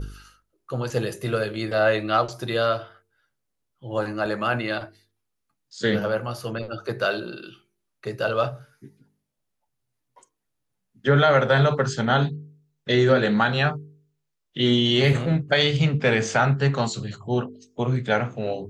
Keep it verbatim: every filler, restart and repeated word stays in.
cómo es el estilo de vida en Austria o en Alemania, sí. Para ver más o menos qué tal, qué tal va. Yo la verdad en lo personal he ido a Alemania y es uh-huh. un país interesante con sus oscuros y claros como